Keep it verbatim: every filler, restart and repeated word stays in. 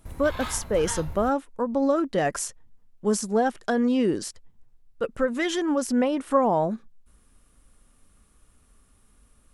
foot of space above or below decks was left unused, but provision was made for all